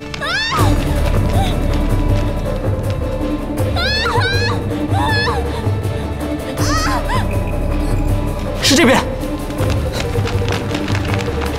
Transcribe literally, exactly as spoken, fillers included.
是这边。